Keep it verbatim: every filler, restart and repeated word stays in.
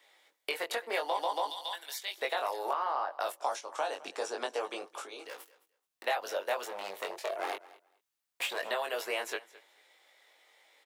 If it took me a long, long, long, long the mistake, they got a lot of partial credit because it meant they were being creative. That was a that was a mean thing too, right? That no one knows the answer.